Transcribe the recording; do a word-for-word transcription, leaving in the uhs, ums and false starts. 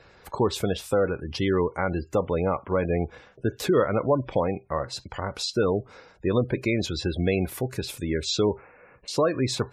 Of course, finished third at the Giro and is doubling up, riding the Tour. And at one point, or perhaps still, the Olympic Games was his main focus for the year. So slightly surprised